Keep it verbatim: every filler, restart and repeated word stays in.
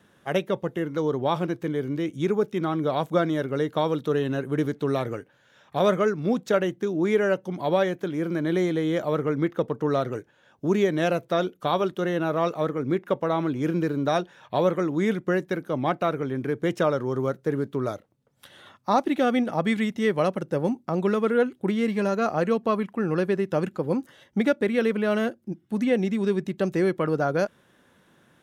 அடைக்கப்பட்டிருந்த ஒரு வாகனத்திலிருந்து இருபத்தி நான்கு ஆப்கானியர்களை காவல்துறையினர் விடுவித்துள்ளார்கள். அவர்கள் மூச்சடைத்து உயிரிழக்கும் அபாயத்தில் இருந்த நிலையிலேயே அவர்கள் மீட்கப்பட்டுள்ளார்கள். உரிய நேரத்தால் காவல்துறையினரால் அவர்கள் மீட்கப்படாமல் இருந்திருந்தால் அவர்கள் உயிர் பிழைத்திருக்க மாட்டார்கள் என்று பேச்சாளர் ஒருவர் தெரிவித்துள்ளார். ஆப்பிரிக்காவின் அபிவிருத்தியை வளப்படுத்தவும் அங்குள்ளவர்கள் குடியேறிகளாக ஐரோப்பாவிற்குள் நுழைவதை தவிர்க்கவும் மிக பெரிய அளவிலான புதிய நிதி உதவி திட்டம் தேவைப்படுவதாக